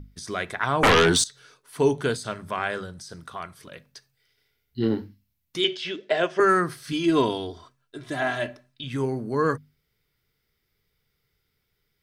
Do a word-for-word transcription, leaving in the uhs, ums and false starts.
like ours focus on violence and conflict. Mm. Did you ever feel that your work